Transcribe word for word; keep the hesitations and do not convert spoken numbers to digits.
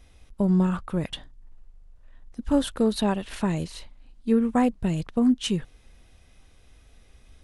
Oh, Margaret. The post goes out at five. You'll write by it, won't you?